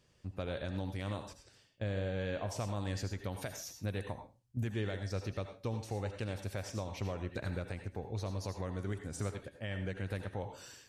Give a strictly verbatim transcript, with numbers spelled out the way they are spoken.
än någonting annat. Eh, av samma anledning så jag tyckte om F E S när det kom. Det blev verkligen så att, typ, att de två veckorna efter F E S launch så var det typ det enda jag tänkte på. Och samma sak var det med The Witness. Det var typ det enda jag kunde tänka på.